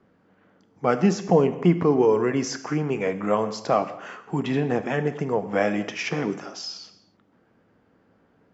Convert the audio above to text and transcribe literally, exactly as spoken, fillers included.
By this point, people were already screaming at ground staff who didn't have anything of value to share with us.